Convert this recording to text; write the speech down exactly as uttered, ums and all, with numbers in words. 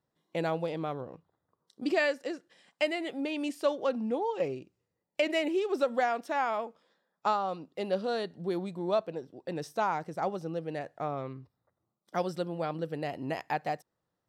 And I went in my room. Because it's, and then it made me so annoyed. And then he was around town um, in the hood where we grew up in the, in the sty, because I wasn't living at, um, I was living where I'm living at na- at that